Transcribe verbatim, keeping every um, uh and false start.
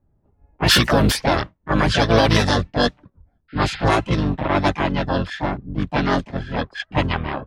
Així consta, la major glòria del tot, mesclat i l'untarró de canya dolça, dit en altres llocs canyamel.